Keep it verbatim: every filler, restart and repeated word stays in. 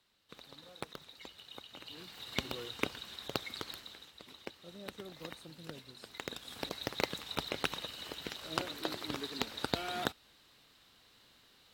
I think I should have got something like this. Uh,